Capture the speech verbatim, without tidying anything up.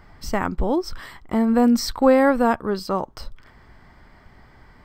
samples and then square that result.